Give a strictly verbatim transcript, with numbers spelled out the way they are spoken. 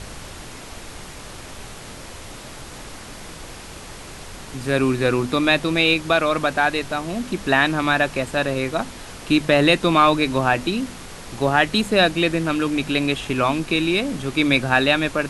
ज़रूर ज़रूर, तो मैं तुम्हें एक बार और बता देता हूँ कि प्लान हमारा कैसा रहेगा। कि पहले तुम आओगे गुवाहाटी, गुवाहाटी से अगले दिन हम लोग निकलेंगे शिलोंग के लिए, जो कि मेघालय में पड़ता